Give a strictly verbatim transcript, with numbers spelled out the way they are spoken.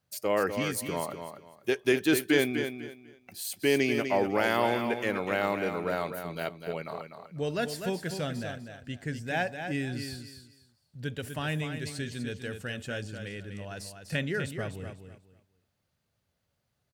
star, he's gone. They've just been spinning around and around and around from that point on. Well, let's focus on that, because that is the defining decision that their franchise has made in the last ten years, probably.